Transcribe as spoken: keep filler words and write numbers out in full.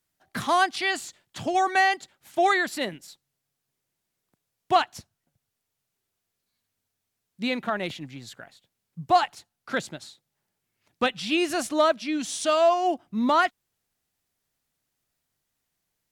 conscious torment for your sins. But the incarnation of Jesus Christ. But Christmas. But Jesus loved you so much